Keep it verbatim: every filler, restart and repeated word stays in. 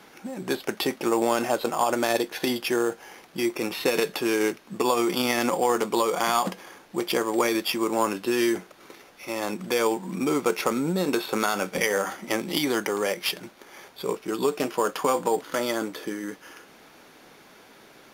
This particular one has an automatic feature. You can set it to blow in or to blow out, whichever way that you would want to do, and they'll move a tremendous amount of air in either direction. So if you're looking for a twelve volt fan to